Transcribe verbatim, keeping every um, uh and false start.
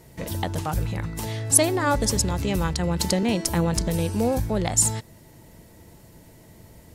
at the bottom here. Say now this is not the amount I want to donate. I want to donate more or less.